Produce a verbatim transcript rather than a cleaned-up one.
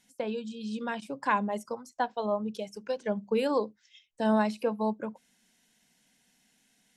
receio de de machucar, mas como você tá falando que é super tranquilo, então eu acho que eu vou procu